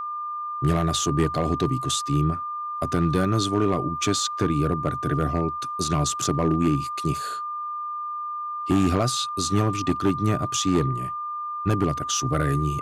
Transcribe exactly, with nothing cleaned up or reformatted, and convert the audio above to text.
Měla na sobě kalhotový kostým a ten den zvolila účes, který Robert Riverholt znal z přebalů jejich knih. Její hlas zněl vždy klidně a příjemně. Nebyla tak suverénní